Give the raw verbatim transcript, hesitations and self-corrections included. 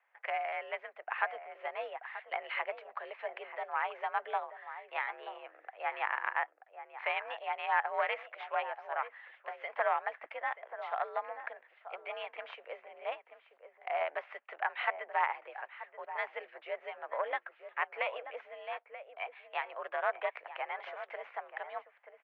لازم تبقى حاطط ميزانية، لأن الحاجات دي مكلفة جدا وعايزة مبلغ يعني يعني يعني فاهمني، يعني هو ريسك شوية بصراحة. بس انت لو عملت كده ان شاء الله ممكن الدنيا تمشي بإذن الله. آه بس تبقى محدد بقى أهدافك وتنزل فيديوهات زي ما بقولك، هتلاقي بإذن الله يعني اوردرات جاتلك. يعني انا شفت لسه من كام يوم